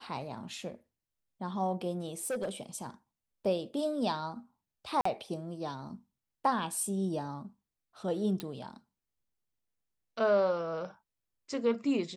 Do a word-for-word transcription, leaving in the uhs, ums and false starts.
海洋式，然后给你四个选项：北冰洋、太平洋、大西洋和印度洋。呃，这个地址